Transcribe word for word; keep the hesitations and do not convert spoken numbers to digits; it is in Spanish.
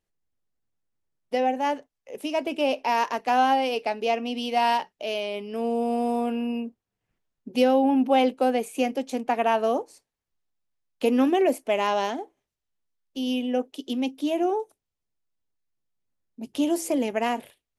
De verdad, fíjate que a- acaba de cambiar mi vida en un, dio un vuelco de ciento ochenta grados que no me lo esperaba y, lo, qui- y me quiero, me quiero celebrar.